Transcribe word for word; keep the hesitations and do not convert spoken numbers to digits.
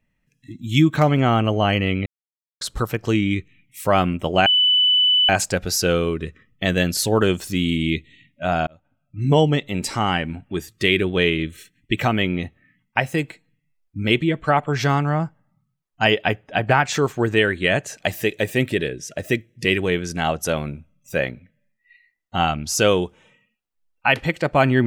you coming on, aligning perfectly from the last, last episode, and then sort of the uh, moment in time with Data Wave becoming, I think, maybe a proper genre. I, I I'm not sure if we're there yet. I think I think it is. I think Data Wave is now its own thing. Um, so I picked up on your